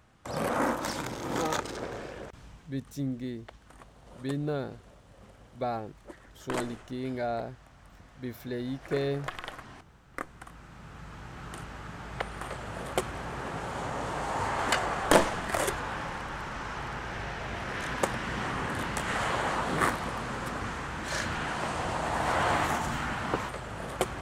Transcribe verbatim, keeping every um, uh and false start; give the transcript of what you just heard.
Betingue, Bena, Ba, Sualikinga, Befleike,